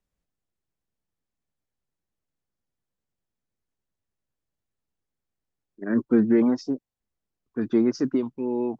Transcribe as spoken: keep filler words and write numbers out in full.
Ay, Pues yo en ese, pues yo en ese tiempo